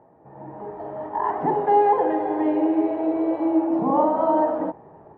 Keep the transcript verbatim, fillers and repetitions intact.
I can barely reach what